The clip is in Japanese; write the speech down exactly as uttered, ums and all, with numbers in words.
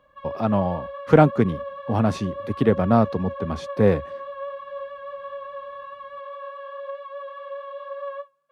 あのフランクにお話できればなと思ってまして、